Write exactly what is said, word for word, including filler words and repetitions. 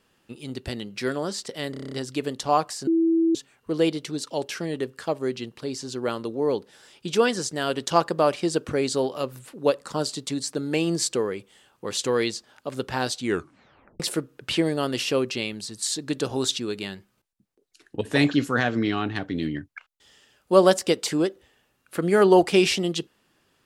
independent journalist and has given talks and related to his alternative coverage in places around the world. He joins us now to talk about his appraisal of what constitutes the main story or stories of the past year. Thanks for appearing on the show, James. It's good to host you again. Well, thank you for having me on. Happy New Year. Well, let's get to it. From your location in Japan,